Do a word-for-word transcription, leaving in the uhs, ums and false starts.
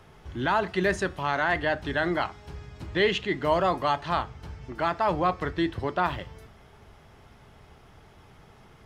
लाल किले से फहराया गया तिरंगा देश की गौरव गाथा गाता हुआ प्रतीत होता है।